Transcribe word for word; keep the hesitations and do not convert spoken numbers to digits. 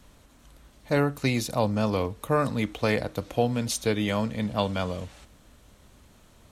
Heracles Almelo currently play at the Pullman Stadion in Almelo.